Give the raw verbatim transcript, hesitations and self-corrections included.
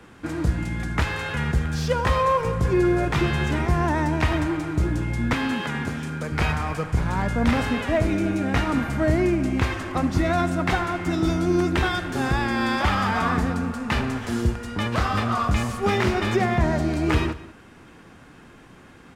showing you a good time. But now the piper must be paid, and I'm afraid I'm just about to lose my mind. Swing your daddy.